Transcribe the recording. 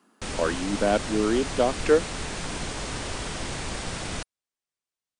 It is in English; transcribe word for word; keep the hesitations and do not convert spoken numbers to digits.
Are you that worried, doctor?